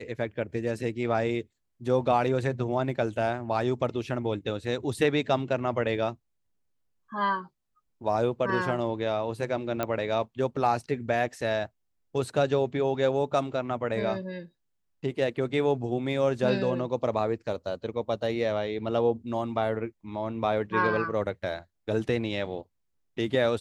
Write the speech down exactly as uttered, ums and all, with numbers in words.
Effect करती है। जैसे कि भाई जो गाड़ियों से धुआं निकलता है, वायु प्रदूषण बोलते हैं उसे, उसे भी कम करना पड़ेगा। हाँ वायु प्रदूषण हाँ हो गया, उसे कम करना पड़ेगा। जो प्लास्टिक बैग्स है उसका जो उपयोग है वो कम करना पड़ेगा। हम्म हम्म ठीक है, क्योंकि वो भूमि और जल हम्म दोनों को प्रभावित करता है, तेरे को पता ही है भाई। मतलब वो नॉन बायो नॉन बायोडिग्रेडेबल हाँ प्रोडक्ट है, गलते नहीं है वो। ठीक है,